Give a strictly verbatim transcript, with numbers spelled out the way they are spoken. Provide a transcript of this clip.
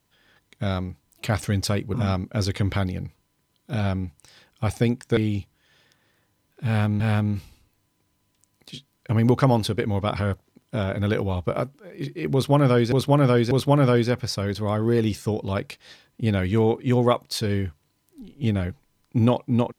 um, Catherine Tate would, um, as a companion. Um, I think the, um, um, I mean, we'll come on to a bit more about her uh, in a little while, but I, it, it was one of those. It was one of those. It was one of those episodes where I really thought, like, you know, you're you're up to, you know, not not